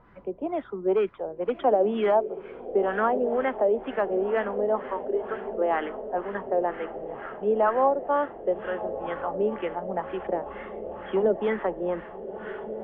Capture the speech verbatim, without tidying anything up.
que tiene sus derechos, derecho a la vida, pero no hay ninguna estadística que diga números concretos y reales. Algunas te hablan de quinientos mil abortos, dentro de esos quinientos mil, que no es una cifra, si uno piensa quinientos